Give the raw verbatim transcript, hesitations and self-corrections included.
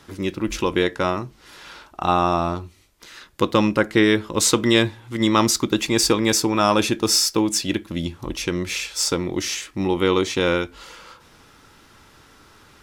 vnitru člověka. A potom taky osobně vnímám skutečně silně sounáležitost s tou církví, o čemž jsem už mluvil, že